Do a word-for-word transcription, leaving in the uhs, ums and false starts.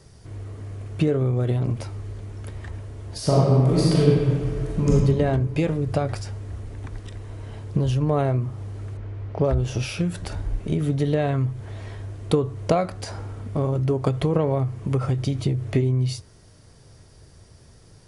Первый вариант. Самый быстрый. Мы выделяем первый такт. Нажимаем клавишу Shift и выделяем тот такт, до которого вы хотите перенести.